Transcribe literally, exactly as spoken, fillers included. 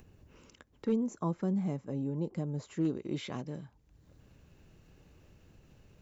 twins often have A unique chemistry with each other